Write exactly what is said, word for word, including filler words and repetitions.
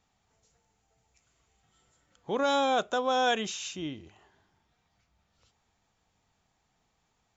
ура товарищи